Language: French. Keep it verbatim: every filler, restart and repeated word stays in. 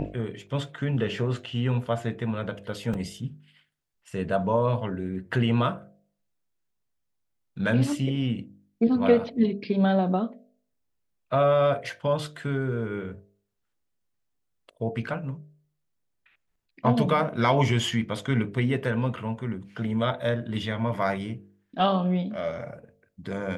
Euh, je pense qu'une des choses qui ont facilité mon adaptation ici, c'est d'abord le climat, même Ils ont, si, ils ont quel voilà. type de climat là-bas? Euh, je pense que tropical, non? En tout Oh, cas, là où je suis, parce que le pays est tellement grand que le climat est légèrement varié ah oui. euh, d'un